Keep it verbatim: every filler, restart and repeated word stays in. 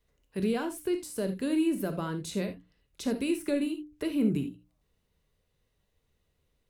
रियासतٕچ سرکٲری زبان چھےٚ چھتیس گڑھی تہٕ ہندی۔